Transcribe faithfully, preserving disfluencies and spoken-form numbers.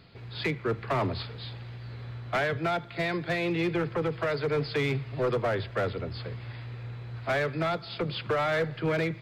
secret promises. I have not campaigned either for the presidency or the vice presidency. I have not subscribed to any